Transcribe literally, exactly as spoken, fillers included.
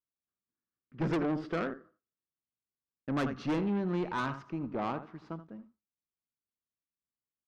Because it won't start. Am I genuinely asking God for something?